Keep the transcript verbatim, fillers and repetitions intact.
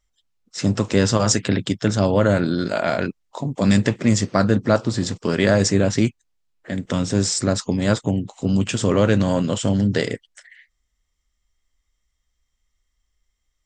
Siento que eso hace que le quite el sabor al, al componente principal del plato, si se podría decir así. Entonces, las comidas con, con muchos olores no, no son de,